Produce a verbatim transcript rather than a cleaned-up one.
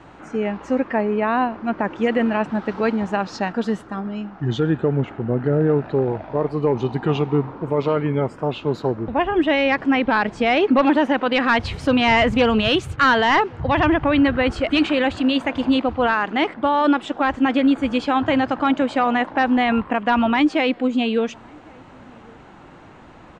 Córka i ja, no tak, jeden raz na tygodniu zawsze korzystamy. Jeżeli komuś pomagają, to bardzo dobrze, tylko żeby uważali na starsze osoby. Uważam, że jak najbardziej, bo można sobie podjechać w sumie z wielu miejsc, ale uważam, że powinny być większej ilości miejsc takich mniej popularnych, bo na przykład na dzielnicy dziesiątej, no to kończą się one w pewnym, prawda, momencie i później już